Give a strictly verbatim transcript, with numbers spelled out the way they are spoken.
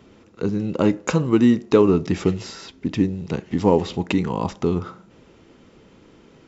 as in I can't really tell the difference between like before I was smoking or after